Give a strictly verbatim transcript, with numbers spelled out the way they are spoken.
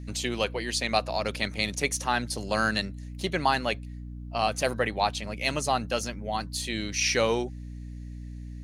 to like what you're saying about the auto campaign. It takes time to learn, and keep in mind, like uh, to everybody watching, like Amazon doesn't want to show